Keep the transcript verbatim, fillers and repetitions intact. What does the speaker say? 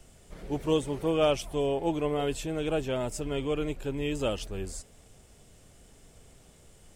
Upravo zbog toga što ogromna većina građana Crne Gore nikad nije izašla iz